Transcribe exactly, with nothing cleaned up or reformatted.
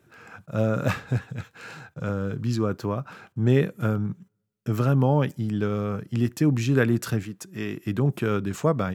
Heu, heu, bisous à toi. Mais, hem, vraiment, il, heu, il était obligé d'aller très vite et et donc, heu, des fois, bah,